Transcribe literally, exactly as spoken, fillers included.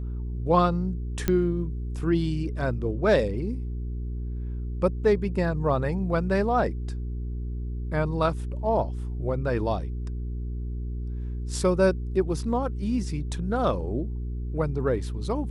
one, two, three, and away, but they began running when they liked, and left off when they liked, so that it was not easy to know when the race was over.